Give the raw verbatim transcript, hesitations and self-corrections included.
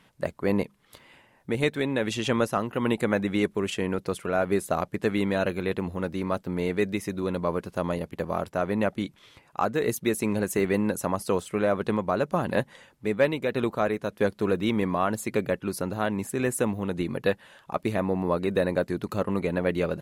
දැක්වෙන්නේ. මේ හේතුවෙන් විශේෂම සංක්‍රමණික මැදිවිය පුරුෂයනුත් ඔස්ට්‍රේලියාවේ සාපිත වීමේ අරගලයට මුහුණ දීමත් මේ වෙද්දි සිදුවන බවට තමයි අපිට වාර්තා වෙන්නේ. අපි අද එස් බී එස් සිංහල සේවෙන් සමස්ත ඔස්ට්‍රේලියාවටම බලපාන මෙවැනි ගැටලුකාරී තත්වයක් තුළදී මේ මානසික ගැටලු සඳහා නිසි ලෙස මුහුණ දීමට අපි හැමෝම වගේ දැනගත යුතු කරුණු ගැන වැඩි අවධානයක්